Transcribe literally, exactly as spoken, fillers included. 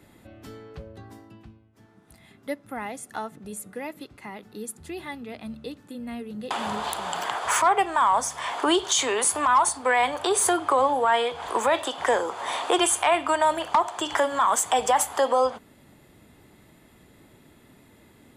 The price of this graphic card is three hundred eighty-nine ringgit Indonesia. For the mouse, we choose mouse brand ISO Gold Wire Vertical. It is ergonomic optical mouse adjustable.